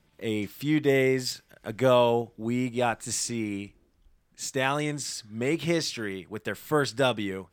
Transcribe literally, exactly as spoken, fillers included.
a few days ago, we got to see Stallions make history with their first W